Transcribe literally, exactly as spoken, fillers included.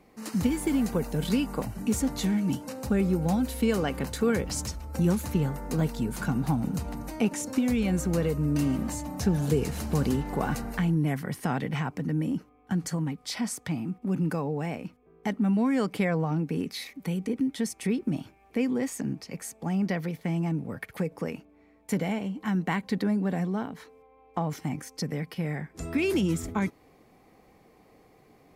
Visiting Puerto Rico is a journey where you won't feel like a tourist. You'll feel like you've come home. Experience what it means to live Boricua. I never thought it happened to me until my chest pain wouldn't go away. At Memorial Care Long Beach, they didn't just treat me. They listened, explained everything, and worked quickly. Today, I'm back to doing what I love, all thanks to their care. Greenies are